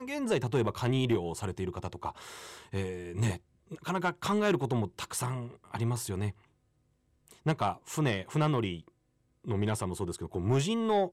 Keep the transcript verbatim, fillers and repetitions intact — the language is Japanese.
現在例えばカニ医療をされている方とか、えー、ね、なかなか考えることもたくさんありますよね。なんか船、船乗りの皆さんもそうですけど、こう無人の